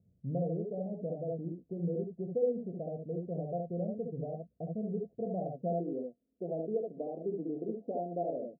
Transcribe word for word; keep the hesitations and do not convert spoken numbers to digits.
मैं ये कहना चाहता थी कि मेरी किसी भी शिकायत ਲਈ ਤੁਹਾਡਾ ਤੁਰੰਤ ਜਵਾਬ ਅਸਲ ਵਿੱਚ ਪ੍ਰਭਾਵਸ਼ਾਲੀ ਹੈ। ਤੁਹਾਡੀ ਅਖਬਾਰ ਦੀ ਡਿਲੀਵਰੀ ਸ਼ਾਨਦਾਰ ਹੈ।